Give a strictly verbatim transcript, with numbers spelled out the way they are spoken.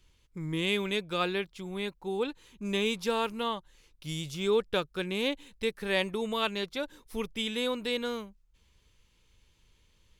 में उ'नें गालढ़-चूहें कोल नेईं जा'रना आं की जे ओह् टक्कने ते खरैंढू मारने च फुरतीले होंदे न।